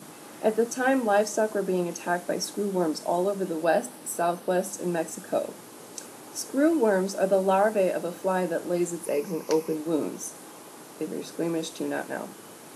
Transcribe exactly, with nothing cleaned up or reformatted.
At the time, livestock were being attacked by screwworms all over the west, southwest, and Mexico. Screwworms are the larvae of a fly that lays its eggs in open wounds. If you're squeamish, tune out now.